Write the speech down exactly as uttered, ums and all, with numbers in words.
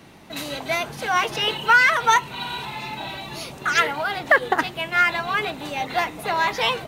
Be a duck, so I shake my butt. I don't want to be a chicken. I don't want to be a duck, so I shake.